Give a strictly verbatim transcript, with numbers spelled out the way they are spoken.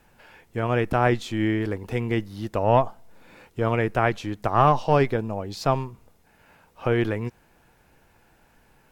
讓我哋帶住聆聽嘅耳朵，讓我哋帶住打開嘅內心去領